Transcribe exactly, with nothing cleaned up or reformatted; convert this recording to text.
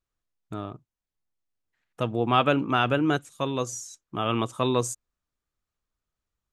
اه. طب ومع بال مع بال ما تخلص مع بال ما تخلص